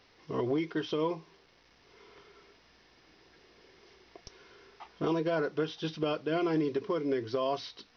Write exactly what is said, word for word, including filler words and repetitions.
or a week or so. Finally got it just about done. I need to put an exhaust